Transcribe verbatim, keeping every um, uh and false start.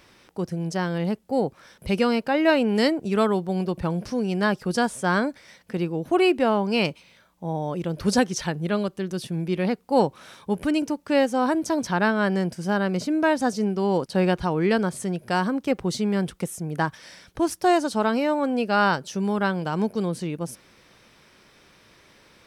입고 등장을 했고 배경에 깔려있는 일월 오봉도 병풍이나 교자상 그리고 호리병에 어, 이런 도자기 잔 이런 것들도 준비를 했고 오프닝 토크에서 한창 자랑하는 두 사람의 신발 사진도 저희가 다 올려놨으니까 함께 보시면 좋겠습니다. 포스터에서 저랑 혜영 언니가 주모랑 나무꾼 옷을 입었어요.